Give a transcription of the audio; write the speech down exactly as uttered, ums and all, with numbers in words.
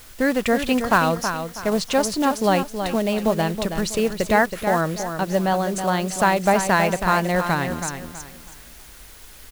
Through the drifting clouds, there was just enough light to enable them to perceive the dark forms of the melons lying side by side upon their vines.